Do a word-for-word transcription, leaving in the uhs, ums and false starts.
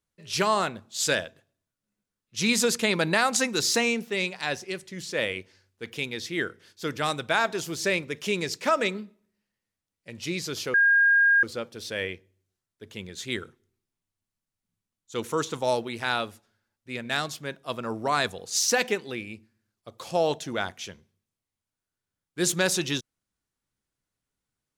John said. Jesus came announcing the same thing as if to say, the king is here. So John the Baptist was saying, the king is coming, and Jesus shows up to say, the king is here. So first of all, we have the announcement of an arrival. Secondly, a call to action. This message is